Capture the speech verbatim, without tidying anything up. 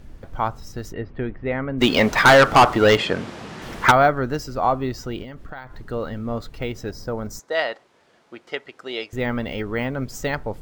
hypothesis is to examine the entire population. However, this is obviously impractical in most cases, so instead, we typically examine a random sample